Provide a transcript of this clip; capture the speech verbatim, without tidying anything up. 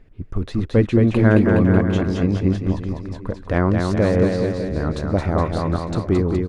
He put his bedroom candle and matches in his pocket, crept downstairs and out of the house not to Bill,